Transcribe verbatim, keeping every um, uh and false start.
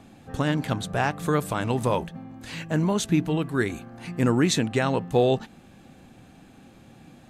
plan comes back for a final vote. And most people agree. In a recent Gallup poll,